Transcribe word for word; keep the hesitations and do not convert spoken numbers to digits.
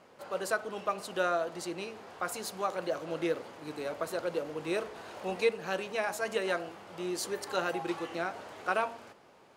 Pada saat penumpang sudah di sini, pasti semua akan diakomodir, gitu ya. Pasti akan diakomodir. Mungkin harinya saja yang di switch ke hari berikutnya, karena